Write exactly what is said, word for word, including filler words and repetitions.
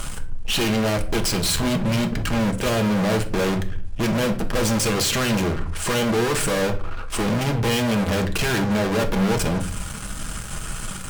Shaving off bits of sweet meat between the thumb and knife blade, it meant the presence of a stranger, friend or foe, for Mu Banging had carried no weapon with him.